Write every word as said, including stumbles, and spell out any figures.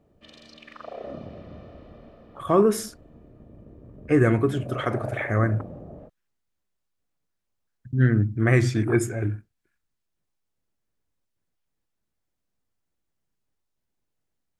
خالص. ايه ده، ما كنتش بتروح حديقة الحيوان؟ امم ماشي، اسأل.